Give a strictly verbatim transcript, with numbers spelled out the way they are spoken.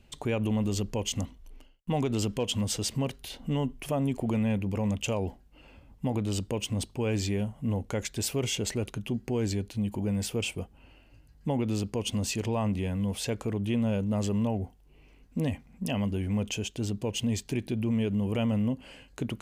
С коя дума да започна? Мога да започна с смърт, но това никога не е добро начало. Мога да започна с поезия, но как ще свърша, след като поезията никога не свършва? Мога да започна с Ирландия, но всяка родина е една за много. Не, няма да ви мъча, ще започна и с трите думи едновременно, като